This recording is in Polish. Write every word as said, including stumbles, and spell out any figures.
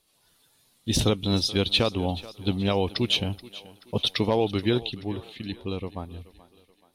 I srebrne zwierciadło, gdyby miało czucie, odczuwałoby wielki ból w chwili polerowania.